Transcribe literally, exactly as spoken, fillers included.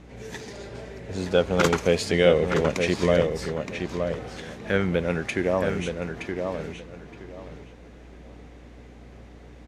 This is definitely the place to go if you want cheap lights. If you want cheap lights, haven't been under two dollars. Haven't been under two dollars.